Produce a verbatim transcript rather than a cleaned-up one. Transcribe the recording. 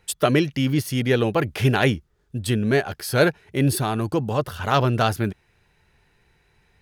Tamil T V سیریلوں پر گھن آئی جن میں اکثر انسانوں کو بہت خراب انداز میں